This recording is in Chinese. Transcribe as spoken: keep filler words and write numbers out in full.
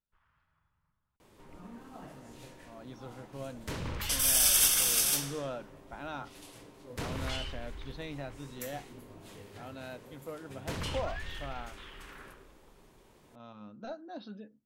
哦，意思是说你现在工作烦了，然后呢想要提升一下自己，然后呢听说日本还不错，是吧？嗯，那那是这